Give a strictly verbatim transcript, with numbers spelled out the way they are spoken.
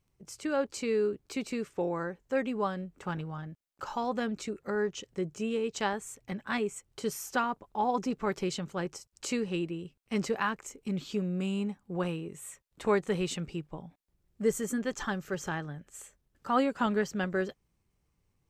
It's two oh two, two two four, three one two one. Call them to urge the D H S and ICE to stop all deportation flights to Haiti and to act in humane ways towards the Haitian people. This isn't the time for silence. Call your Congress members